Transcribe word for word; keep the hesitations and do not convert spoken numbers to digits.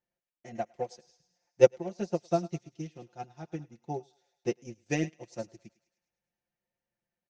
and a process. The process of sanctification can happen because the event of sanctification